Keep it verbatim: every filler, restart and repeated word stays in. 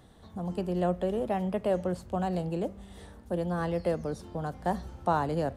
നമുക്കിതിലോട്ടൊരു രണ്ട് table spoon അല്ലെങ്കിൽ ഒരു നാല് ടേബിൾ സ്പൂണൊക്കെ പാല് ചേർത്ത്